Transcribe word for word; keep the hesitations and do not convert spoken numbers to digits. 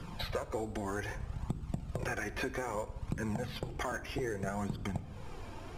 stucco board that I took out, and this part here now has been